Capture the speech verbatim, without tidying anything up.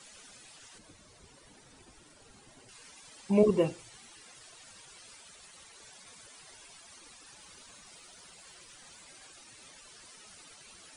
Muda.